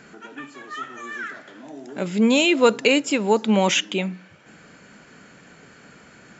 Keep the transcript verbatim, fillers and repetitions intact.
в ней вот эти вот мошки.